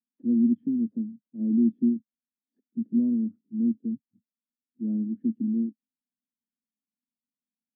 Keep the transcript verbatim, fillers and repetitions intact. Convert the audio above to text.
Tabii girişim desem aile içi sıkıntılar var. Neyse. Yani bu şekilde